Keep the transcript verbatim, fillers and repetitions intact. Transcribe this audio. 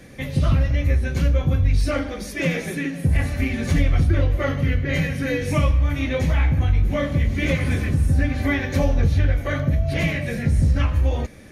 And trying niggas to live up with these circumstances. S P the same, I still Berkeley advances. Broke money to rack money, working business. Niggas ran and told us should have birthed the Kansas. It's not full.